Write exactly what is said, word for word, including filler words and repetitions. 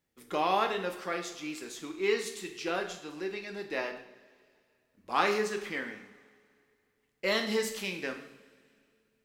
of God and of Christ Jesus, who is to judge the living and the dead by his appearing and his kingdom